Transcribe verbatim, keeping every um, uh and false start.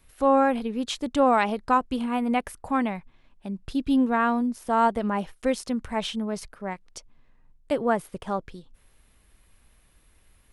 Before I had reached the door, I had got behind the next corner, and peeping round, saw that my first impression was correct. It was the Kelpie.